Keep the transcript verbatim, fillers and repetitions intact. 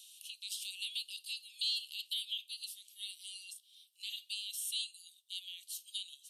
keep this short. Let me, okay, with me, I think my biggest regret is not being single in my twenties.